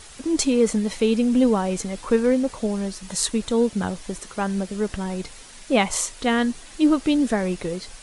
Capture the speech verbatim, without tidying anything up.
Sudden tears in the fading blue eyes and a quiver in the corners of the sweet old mouth as the grandmother replied, "Yes, Jan, you have been very good.